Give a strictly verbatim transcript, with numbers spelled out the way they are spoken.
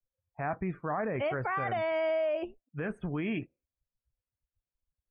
Happy Friday, it's Kristen. Friday! This week,